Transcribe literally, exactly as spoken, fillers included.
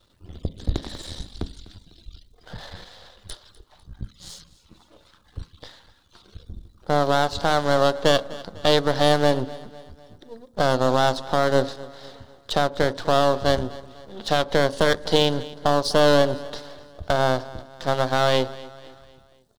Uh, last time we looked at Abraham in uh, the last part of chapter twelve and chapter thirteen also, and uh, kind of how he